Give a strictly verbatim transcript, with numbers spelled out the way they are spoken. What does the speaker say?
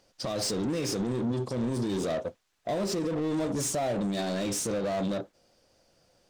tartışalım. Neyse bu, bu konumuz değil zaten. Ama şeyde bulunmak isterdim yani ekstradan da.